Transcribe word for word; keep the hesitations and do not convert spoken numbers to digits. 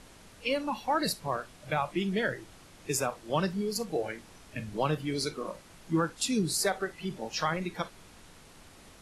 And the hardest part about being married is that one of you is a boy and one of you is a girl. You are two separate people trying to come